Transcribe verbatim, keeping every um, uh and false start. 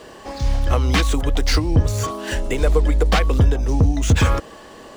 I'm used to with the truth. They never read the Bible in the news.